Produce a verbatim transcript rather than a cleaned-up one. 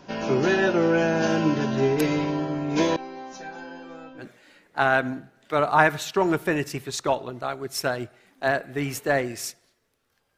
forever and a day. Um, but I have a strong affinity for Scotland, I would say, uh, these days.